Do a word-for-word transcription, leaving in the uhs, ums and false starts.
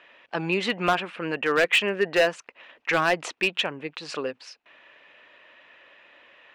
A muted mutter from the direction of the desk dried speech on Victor's lips.